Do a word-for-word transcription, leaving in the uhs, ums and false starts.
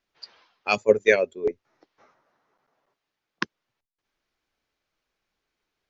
A fforddiadwy.